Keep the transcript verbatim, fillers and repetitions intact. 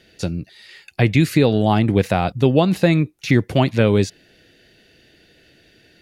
And I do feel aligned with that. The one thing to your point, though, is